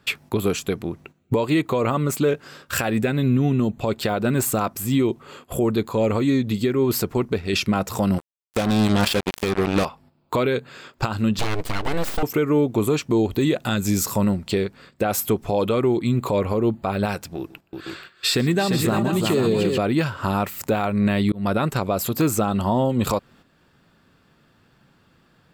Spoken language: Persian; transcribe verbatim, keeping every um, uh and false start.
گذاشته بود. باقی کار هم مثل خریدن نون و پاک کردن سبزی و خورده کارهای دیگه رو سپرد به حشمت خانم زنی مشهدی خیرالله. کار پهن و جمع کردن سفره رو گذاشت به عهده عزیز خانم که دست و پادار و این کارها رو بلد بود. شنیدم, شنیدم زمانی, زمانی که برای حرف در نیومدن توسط زنها میخواد